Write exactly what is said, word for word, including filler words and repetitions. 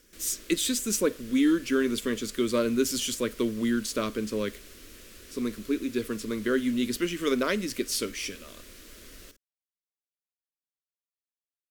it's, it's just this, like, weird journey this franchise goes on, and this is just, like, the weird stop into, like, something completely different, something very unique, especially for the nineties gets so shit on.